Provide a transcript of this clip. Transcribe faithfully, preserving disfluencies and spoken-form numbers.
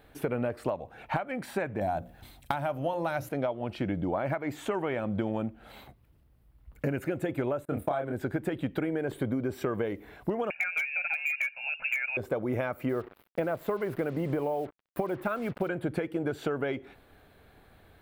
to the next level. Having said that, I have one last thing I want you to do. I have a survey I'm doing, and it's going to take you less than five minutes. It could take you three minutes to do this survey. We want to that we have here, and that survey is going to be below. For the time you put into taking this survey,